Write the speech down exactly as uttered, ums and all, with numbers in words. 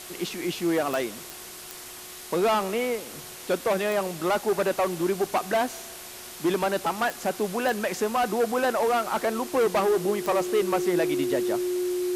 isu-isu yang lain. Perang ni, contohnya yang berlaku pada tahun dua ribu empat belas, bila mana tamat satu bulan maksima, dua bulan orang akan lupa bahawa bumi Palestin masih lagi dijajah.